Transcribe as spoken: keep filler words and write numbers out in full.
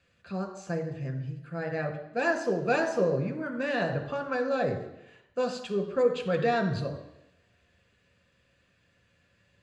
Caught sight of him, he cried out, "Vassal, vassal, you are mad, upon my life, thus to approach my damsel."